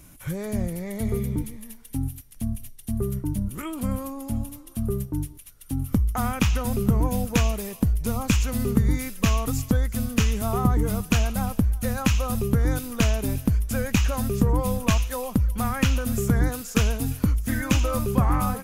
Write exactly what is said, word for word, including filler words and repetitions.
Hey, I don't know what it does to me, but it's taking me higher than I've ever been. Let it take control of your mind and senses. Feel the fire.